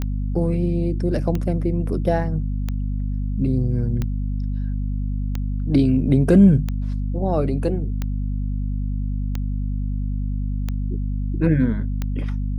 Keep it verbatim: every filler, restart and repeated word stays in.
tôi tôi lại không xem phim cổ trang. Điền Điền Điền Kinh, đúng rồi, Điền Kinh. Ừ.